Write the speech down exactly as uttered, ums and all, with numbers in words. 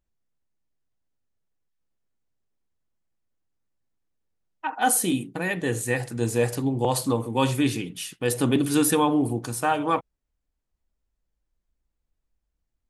A- Assim, praia deserta, deserta, eu não gosto não, que eu gosto de ver gente. Mas também não precisa ser uma muvuca, sabe? Uma